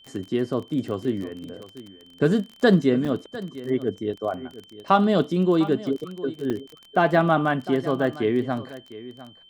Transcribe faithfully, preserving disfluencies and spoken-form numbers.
始接受地球是圆的，可是郑捷没有郑捷这个阶段、啊，他没有经过一个阶段，就是大家慢慢接受在捷运上